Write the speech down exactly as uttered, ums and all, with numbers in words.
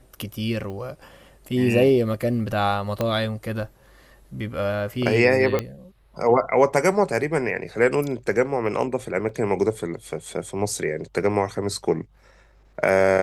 كتير، وفي زي مكان بتاع مطاعم كده بيبقى فيه هي هي بقى زي. هو هو التجمع تقريبا، يعني خلينا نقول ان التجمع من انظف الاماكن الموجوده في في في في مصر، يعني التجمع الخامس كله.